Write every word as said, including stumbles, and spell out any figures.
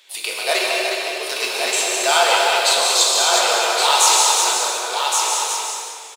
finché magari potete magari sfruttare, so, sfruttare la classe, la classe.